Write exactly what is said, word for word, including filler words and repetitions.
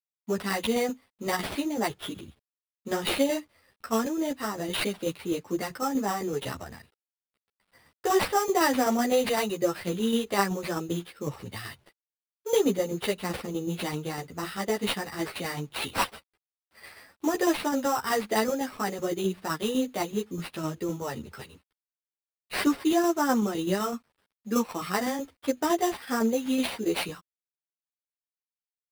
مترجم نسرین وکیلی. ناشر کانون پرورش فکری کودکان و نوجوانان. داستان در زمان جنگ داخلی در موزامبیک رخ می‌دهد. نمی‌دانیم چه کسانی می‌جنگند و هدفشان از جنگ چیست. ما داستان را از درون خانواده‌ای فقیر در یک روستا دنبال می‌کنیم. سوفیا و ماریا دو خواهرند که بعد از حمله شورشی‌ها